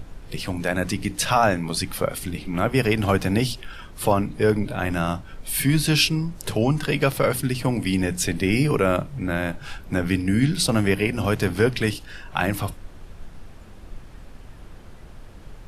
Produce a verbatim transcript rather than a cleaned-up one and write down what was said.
deiner digitalen Musikveröffentlichung. Wir reden heute nicht von irgendeiner physischen Tonträgerveröffentlichung wie eine C D oder eine, eine Vinyl, sondern wir reden heute wirklich einfach